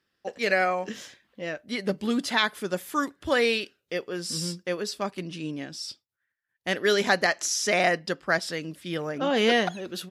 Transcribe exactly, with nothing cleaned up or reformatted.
you know, yeah, the blue tack for the fruit plate. It was, mm-hmm. it was fucking genius. And it really had that sad, depressing feeling. Oh, yeah. It was